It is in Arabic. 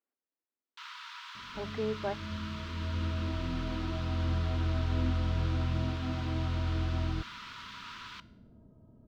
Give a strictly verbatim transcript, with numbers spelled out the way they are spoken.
اوكي طيب